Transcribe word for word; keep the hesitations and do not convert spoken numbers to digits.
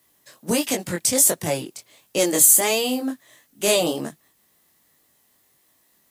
We can participate in the same game